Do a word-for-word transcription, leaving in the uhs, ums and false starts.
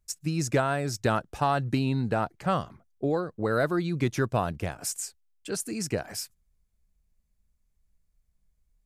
these guys dot podbean dot com or wherever you get your podcasts. Just these guys.